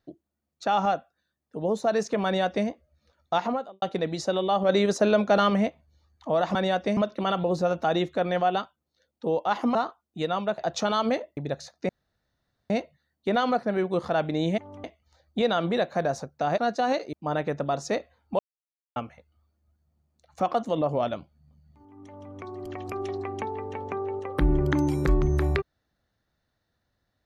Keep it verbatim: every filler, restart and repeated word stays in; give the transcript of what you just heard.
चाहत, तो बहुत सारे इसके माने आते हैं। अहमद अल्लाह के नबी सल्लल्लाहु अलैहि वसल्लम का नाम है और माने आते हैं अहमद के माना बहुत ज़्यादा तारीफ़ करने वाला। तो अहमद ये नाम रख अच्छा नाम है, ये भी रख सकते हैं, ये नाम रखने में भी कोई ख़राबी नहीं है, ये नाम भी रखा जा सकता है ना चाहे माना के अतबार से नाम है। फ़क़त वल्लाहु आलम।